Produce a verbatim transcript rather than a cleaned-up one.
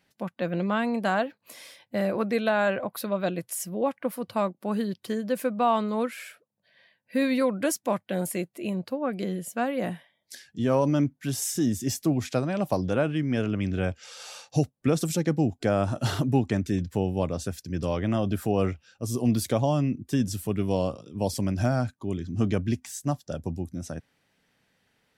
sportevenemang där. Eh, och det lär också vara väldigt svårt att få tag på hyrtider för banor. Hur gjorde sporten sitt intåg i Sverige? Ja, men precis. I storstäderna i alla fall, där är det ju mer eller mindre hopplöst att försöka boka, boka en tid på vardags eftermiddagarna. Och du får, alltså, om du ska ha en tid så får du vara, vara som en hök och liksom hugga blixtsnabbt där på bokningssajten.